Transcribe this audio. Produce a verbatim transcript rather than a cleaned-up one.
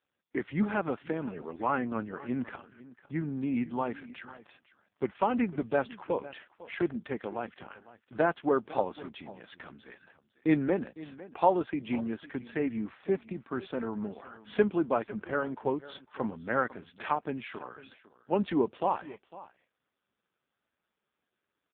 If you have a family relying on your income, you need life insurance. But finding the best quote shouldn't take a lifetime. That's where Policy Genius comes in. In minutes, Policy Genius could save you fifty percent or more simply by comparing quotes from America's top insurers. Once you apply,